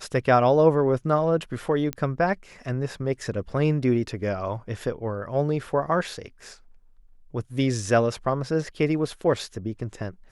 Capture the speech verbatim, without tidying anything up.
stick out all over with knowledge before you come back, and this makes it a plain duty to go, if it were only for our sakes. With these zealous promises, Katie was forced to be content.